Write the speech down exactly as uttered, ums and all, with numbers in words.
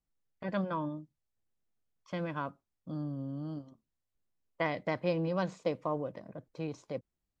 ได้ทำนองใช่ไหมครับอืมแต่แต่เพลงนี้มัน step forward อะกับที่ step